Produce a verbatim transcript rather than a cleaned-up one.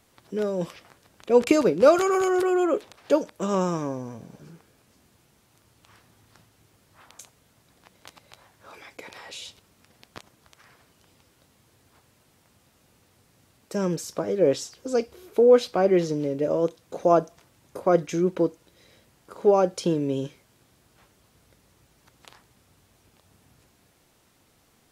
No. Don't kill me. No, no, no, no, no, no, no. Don't. Oh. Oh my goodness. Dumb spiders. There's like four spiders in there. They all quad, quadruple, quad team me.